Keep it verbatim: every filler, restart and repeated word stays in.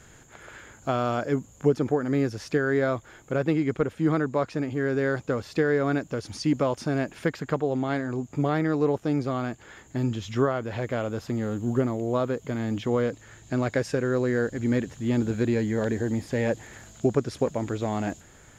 Uh, it, what's important to me is a stereo, but I think you could put a few hundred bucks in it here or there, throw a stereo in it, throw some seat belts in it, fix a couple of minor minor little things on it, and just drive the heck out of this thing. You're gonna love it, gonna enjoy it. And like I said earlier, if you made it to the end of the video, you already heard me say it, we'll put the split bumpers on it.